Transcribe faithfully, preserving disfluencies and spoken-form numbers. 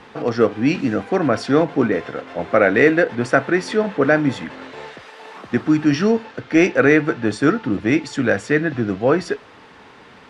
aujourd'hui une formation pour l'être, en parallèle de sa pression pour la musique. Depuis toujours, Kay rêve de se retrouver sur la scène de The Voice